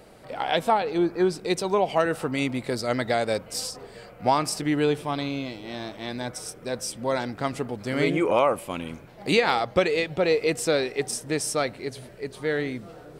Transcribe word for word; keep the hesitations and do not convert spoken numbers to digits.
I thought it was, it was it's a little harder for me because I'm a guy that wants to be really funny, and, and that's that's what I'm comfortable doing. I mean, you are funny. Yeah, but it but it, it's a it's this like it's it's very